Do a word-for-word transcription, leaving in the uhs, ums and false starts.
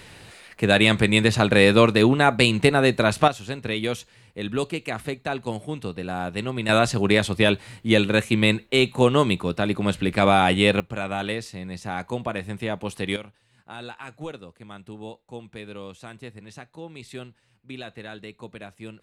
Quedarían pendientes alrededor de una veintena de traspasos, entre ellos el bloque que afecta al conjunto de la denominada Seguridad Social y el régimen económico, tal y como explicaba ayer Pradales en esa comparecencia posterior al acuerdo que mantuvo con Pedro Sánchez en esa comisión bilateral de cooperación